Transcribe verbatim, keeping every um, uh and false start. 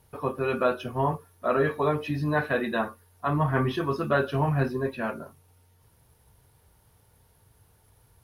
به خاطر بچه‌هام برای خودم چیزی نخریدم، اما همیشه واسه بچه‌هام هزینه کردم.